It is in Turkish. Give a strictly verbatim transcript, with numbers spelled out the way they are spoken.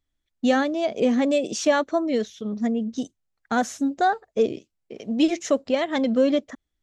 Yani e, hani şey yapamıyorsun hani gi- aslında e, e, birçok yer hani böyle